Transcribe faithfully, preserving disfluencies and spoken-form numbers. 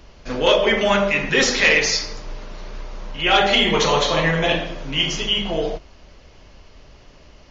And what we want in this case, E I P, which I'll explain here in a minute, needs to equal